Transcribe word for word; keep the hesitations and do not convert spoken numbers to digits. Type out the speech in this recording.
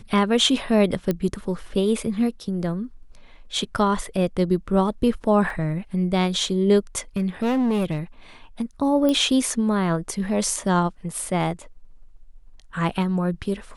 Ever she heard of a beautiful face in her kingdom, she caused it to be brought before her, and then she looked in her mirror, and always she smiled to herself and said, "I am more beautiful."